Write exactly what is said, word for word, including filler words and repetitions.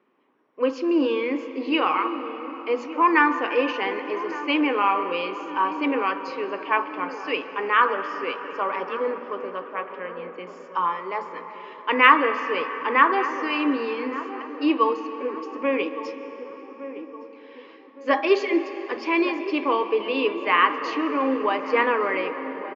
which means year, its pronunciation is similar with uh, similar to the character sui, another sui. Sorry, I didn't put the character in this uh, lesson. Another sui. Another sui means evil spirit. The ancient Chinese people believed that children were generally